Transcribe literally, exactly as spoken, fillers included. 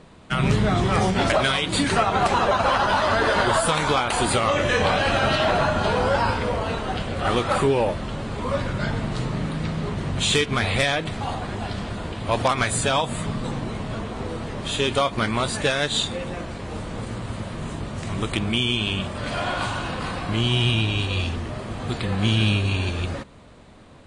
At night, with sunglasses on. I look cool. Shaved my head all by myself. Shaved off my mustache. I'm looking mean. Mean. Looking mean.